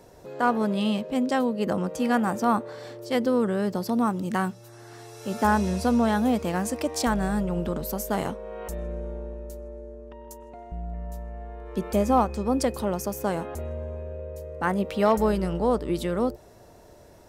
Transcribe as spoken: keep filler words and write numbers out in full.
다 보니 펜 자국이 너무 티가 나서 섀도우를 더 선호합니다. 일단 눈썹 모양을 대강 스케치하는 용도로 썼어요. 밑에서 두 번째 컬러 썼어요. 많이 비어 보이는 곳 위주로